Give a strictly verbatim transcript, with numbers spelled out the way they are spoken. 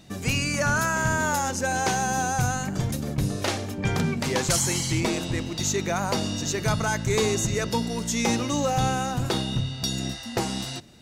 Viaja, viajar sem ter tempo de chegar. Se chegar pra quê? Se é bom curtir o luar.